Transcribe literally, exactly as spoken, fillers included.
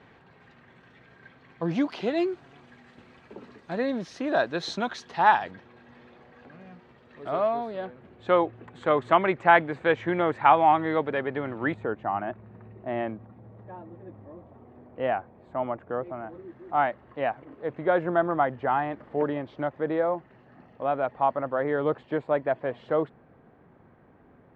Are you kidding? I didn't even see that. This snook's tagged. Oh, yeah. So, so somebody tagged this fish, who knows how long ago, but they've been doing research on it. And God, look at the growth on it. Yeah, so much growth on that. All right, yeah. If you guys remember my giant forty inch snook video, we'll have that popping up right here. It looks just like that fish. So